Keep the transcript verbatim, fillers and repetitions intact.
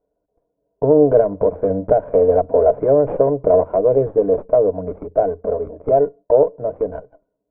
Un gran porcentaje de la población son trabajadores del Estado municipal, provincial o nacional.